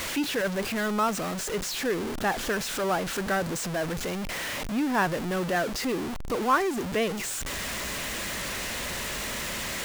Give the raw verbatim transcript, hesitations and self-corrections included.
feature of the Karamazovs, it's true, that thirst for life regardless of everything. You have it, no doubt, too. But why is it base?